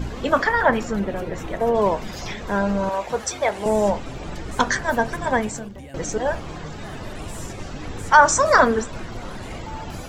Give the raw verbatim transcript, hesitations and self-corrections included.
今カナダに住んでるんですけど、あの、こっちでも、あ、カナダ、カナダに住んでるんです。あ、そうなんです。